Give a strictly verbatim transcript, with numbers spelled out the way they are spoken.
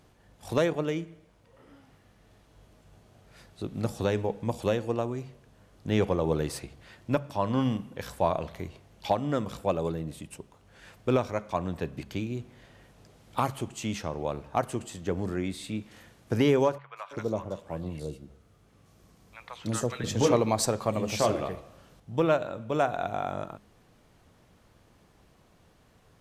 خدای غولوي نه خدای ما خدای غولوي نه یې غولولی سي نه قانون اخفال کوي قانون هم اخفالولی نشي څوک بالاخره قانون تطبیقیږي هر څوک چې ښاروال هر څوک چې جمهور رئیس شي په دې هېواد کې بالاخره قانون راځي انشاءالله ما سره کار نه به ترسره کوي بله بله